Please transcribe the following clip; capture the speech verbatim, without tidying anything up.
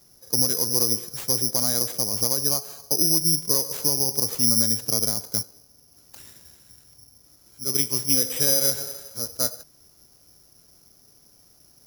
Komory odborových svazů pana Jaroslava Zavadila. O úvodní pro slovo prosím ministra Drábka. Dobrý pozdní večer. Tak